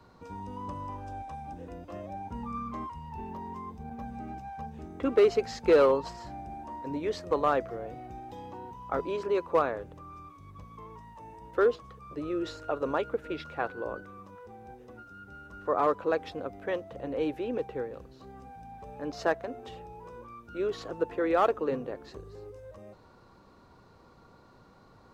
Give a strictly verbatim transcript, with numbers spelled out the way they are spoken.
Two basic skills in the use of the library are easily acquired. First, the use of the microfiche catalog for our collection of print and A V materials, and second, use of the periodical indexes